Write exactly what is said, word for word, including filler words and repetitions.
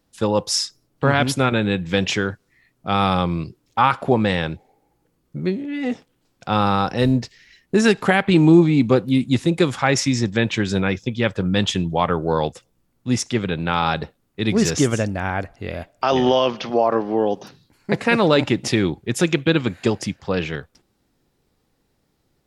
Phillips. Perhaps mm-hmm. not an adventure. Um, Aquaman. Uh, and this is a crappy movie, but you, you think of High Seas Adventures, and I think you have to mention Waterworld. At least give it a nod. It exists. At least give it a nod. Yeah. I yeah. loved Waterworld. I kind of like it too. It's like a bit of a guilty pleasure.